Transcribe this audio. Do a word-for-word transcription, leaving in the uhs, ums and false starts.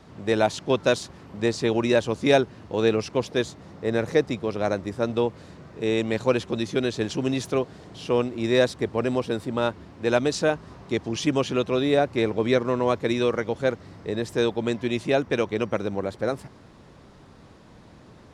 de las cuotas de seguridad social o de los costes energéticos, garantizando en mejores condiciones el suministro, son ideas que ponemos encima de la mesa, que pusimos el otro día, que el Gobierno no ha querido recoger en este documento inicial, pero que no perdemos la esperanza.